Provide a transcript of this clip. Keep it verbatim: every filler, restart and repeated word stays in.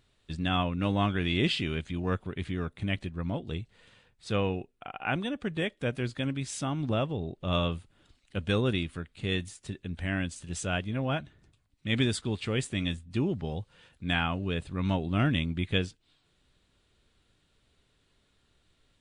is now no longer the issue if you work if you're connected remotely. So I'm going to predict that there's going to be some level of ability for kids to, and parents to decide, you know what, maybe the school choice thing is doable now with remote learning, because